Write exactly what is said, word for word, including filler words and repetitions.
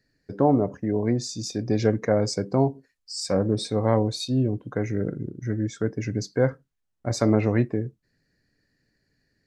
sept ans, mais a priori, si c'est déjà le cas à sept ans, ça le sera aussi, en tout cas je, je lui souhaite et je l'espère, à sa majorité.